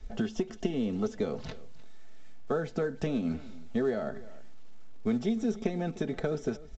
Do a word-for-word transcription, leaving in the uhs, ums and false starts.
Chapter sixteen, let's go. Verse thirteen, here we are. When Jesus came into the coast of